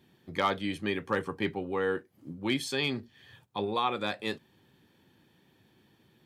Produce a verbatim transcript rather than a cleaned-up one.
God used me to pray for people where we've seen a lot of that in